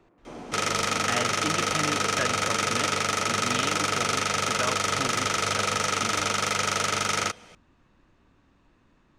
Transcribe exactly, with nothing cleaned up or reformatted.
As independent study supplements, the Neanderthals developed tools such as